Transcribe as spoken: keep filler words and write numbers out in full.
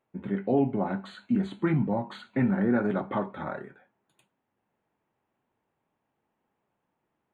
entre All Blacks y Springboks en la era del apartheid.